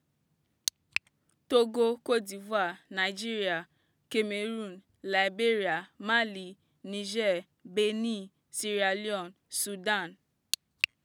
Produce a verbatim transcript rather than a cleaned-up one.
Togo, Côte d'Ivoire, Nigeria, Cameroon, Liberia, Mali, Niger, Benin, Sierra Leone, Sudan.